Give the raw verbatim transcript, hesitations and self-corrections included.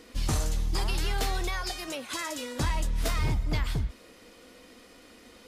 Look at you now, look at me, how you like that now?